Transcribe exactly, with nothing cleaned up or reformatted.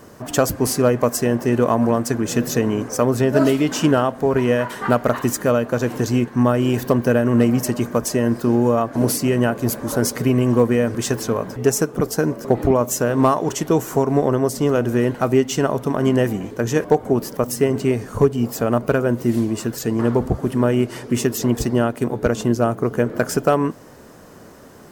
Včas posílají pacienty do ambulance k vyšetření. Samozřejmě ten největší nápor je na praktické lékaře, kteří mají v tom terénu nejvíce těch pacientů a musí je nějakým způsobem screeningově vyšetřovat. deset procent populace má určitou formu onemocnění ledvin a většina o tom ani neví. Takže pokud pacienti chodí třeba na preventivní vyšetření nebo pokud mají vyšetření před nějakým operačním zákrokem, tak se tam